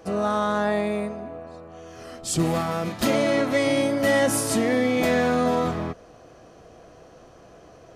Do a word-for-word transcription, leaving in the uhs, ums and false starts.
lines. So I'm giving this to you.